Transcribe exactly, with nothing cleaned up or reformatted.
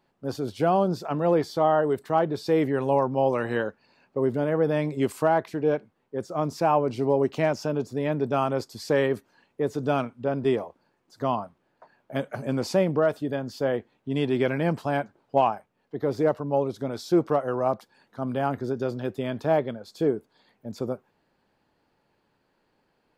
Missus Jones, I'm really sorry. We've tried to save your lower molar here, but we've done everything. You've fractured it. It's unsalvageable. We can't send it to the endodontist to save. It's a done, done deal. It's gone. And in the same breath, you then say, you need to get an implant. Why? Because the upper molar is going to supra-erupt, come down because it doesn't hit the antagonist tooth. And so the